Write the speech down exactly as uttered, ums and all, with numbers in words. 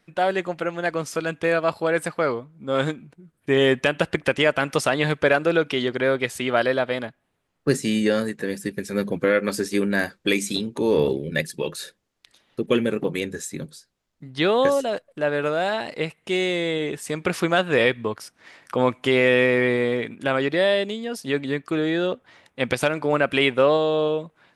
rentable comprarme una consola entera para jugar ese juego. No, de tanta expectativa, tantos años esperándolo que yo creo que sí vale la pena. Pues sí, yo sí también estoy pensando en comprar, no sé si una Play cinco o una Xbox. ¿Tú cuál me recomiendas, digamos? Yo Es- la, la verdad es que siempre fui más de Xbox. Como que la mayoría de niños, yo, yo incluido, empezaron con una Play dos.